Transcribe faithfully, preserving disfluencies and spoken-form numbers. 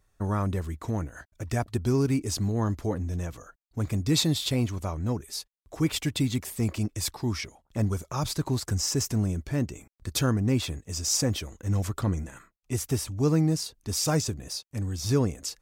around every corner, adaptability is more important than ever. When conditions change without notice, quick strategic thinking is crucial. And with obstacles consistently impending, determination is essential in overcoming them. It's this willingness, decisiveness, and resilience